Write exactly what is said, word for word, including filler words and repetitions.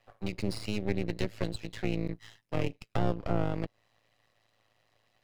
You can see really the difference between like uh, um